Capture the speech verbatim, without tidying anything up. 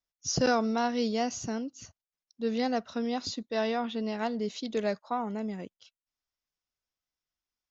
Sœur Marie-Hyacinthe devient la première supérieure générale des Filles de la Croix en Amérique.